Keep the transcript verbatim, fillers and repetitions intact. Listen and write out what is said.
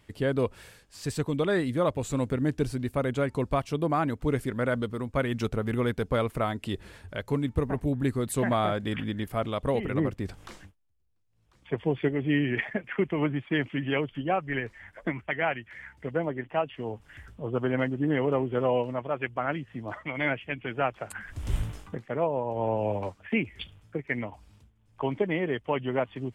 Chiedo se secondo lei i Viola possono permettersi di fare già il colpaccio domani, oppure firmerebbe per un pareggio, tra virgolette, poi al Franchi, eh, con il proprio pubblico, insomma, di, di, di farla propria sì, la partita. Se fosse così, tutto così semplice e auspicabile, magari. Il problema è che il calcio, lo sapete meglio di me, ora userò una frase banalissima, non è una scienza esatta, eh, però sì, perché no? Contenere e poi giocarsi tutti